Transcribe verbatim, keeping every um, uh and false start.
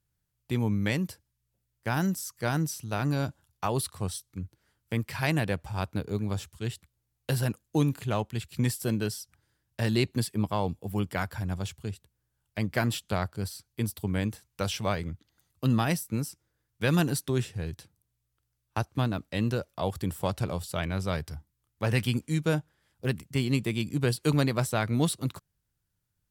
den Moment ganz, ganz lange auskosten, wenn keiner der Partner irgendwas spricht. Es ist ein unglaublich knisterndes Erlebnis im Raum, obwohl gar keiner was spricht. Ein ganz starkes Instrument, das Schweigen. Und meistens, wenn man es durchhält, hat man am Ende auch den Vorteil auf seiner Seite. Weil der Gegenüber oder derjenige, der gegenüber ist, irgendwann dir was sagen muss und